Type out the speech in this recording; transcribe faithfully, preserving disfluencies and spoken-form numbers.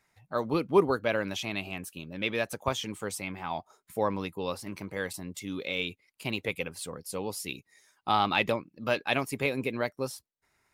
or would, would work better in the Shanahan scheme. And maybe that's a question for Sam Howell for Malik Willis in comparison to a Kenny Pickett of sorts. So we'll see. Um, I don't, but I don't see Peyton getting reckless.